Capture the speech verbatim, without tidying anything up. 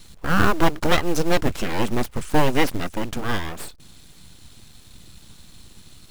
Ah, but gluttons and libertines must prefer this method to ours.